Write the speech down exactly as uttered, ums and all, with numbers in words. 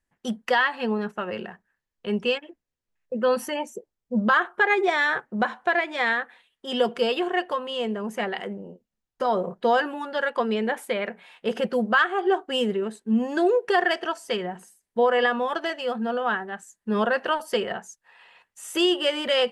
y caes en una favela, ¿entiendes? Entonces, vas para allá, vas para allá y lo que ellos recomiendan, o sea, la- todo, todo el mundo recomienda hacer es que tú bajes los vidrios, nunca retrocedas, por el amor de Dios, no lo hagas, no retrocedas, sigue directo.